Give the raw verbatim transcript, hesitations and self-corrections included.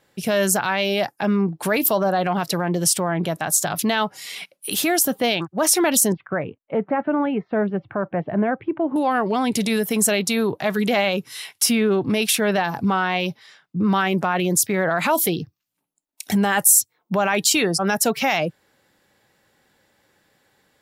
because I am grateful that I don't have to run to the store and get that stuff. Now, here's the thing. Western medicine is great. It definitely serves its purpose. And there are people who aren't willing to do the things that I do every day to make sure that my mind, body, and spirit are healthy. And that's what I choose. And that's okay.